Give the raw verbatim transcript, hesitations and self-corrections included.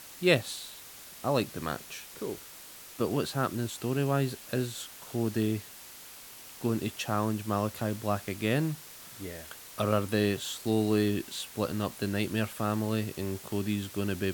Yes, I like the match. Cool. But what's happening story-wise is Cody going to challenge Malachi Black again? Yeah. Or are they slowly splitting up the Nightmare family and Cody's going to be